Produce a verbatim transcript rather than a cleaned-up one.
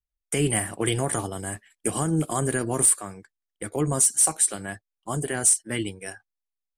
Teine oli norralane Johann Andre Wolfgang ja kolmas sakslane Andreas Wellinger.